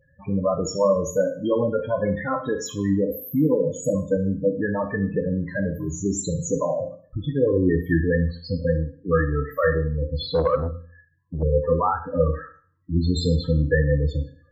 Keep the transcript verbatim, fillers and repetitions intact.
talking about as well is that you'll end up having haptics where you'll feel something, but you're not going to get any kind of resistance at all. Particularly if you're doing something where you're fighting with a sword, the, the lack of resistance when you bang it isn't